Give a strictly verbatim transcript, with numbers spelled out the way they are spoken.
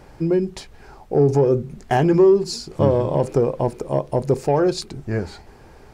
over animals uh, mm-hmm. of the of the of the forest. Yes.